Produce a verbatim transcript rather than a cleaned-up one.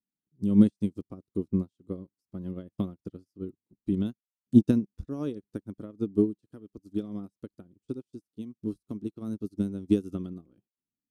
nieumyślnych wypadków naszego wspaniałego iPhone'a, którego sobie kupimy. I ten projekt tak naprawdę był ciekawy pod wieloma aspektami. Przede wszystkim był skomplikowany pod względem wiedzy domenowej.